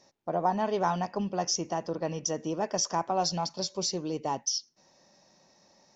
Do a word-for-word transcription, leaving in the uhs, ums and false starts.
però van arribar a una complexitat organitzativa que escapa a les nostres possibilitats.